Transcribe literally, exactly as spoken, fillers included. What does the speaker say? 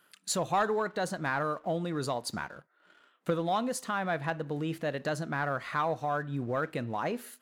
So hard work doesn't matter, only results matter. For the longest time, I've had the belief that it doesn't matter how hard you work in life,